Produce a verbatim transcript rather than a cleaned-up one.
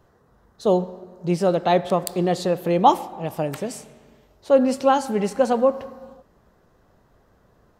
So, these are the types of inertial frame of references. So, in this class we discuss about